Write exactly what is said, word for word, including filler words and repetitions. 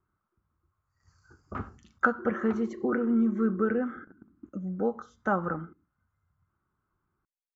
Как проходить уровни выборы в бокс Тавро?